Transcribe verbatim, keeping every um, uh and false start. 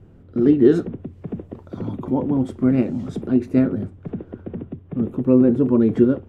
leaders are quite well spread out, spaced out there, and a couple of lengths up on each other.